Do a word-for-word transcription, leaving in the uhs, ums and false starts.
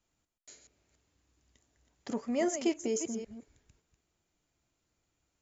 трухменские песни